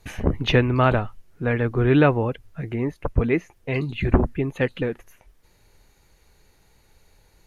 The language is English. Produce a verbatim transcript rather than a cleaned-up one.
Jandamarra led a guerrilla war against police and European settlers.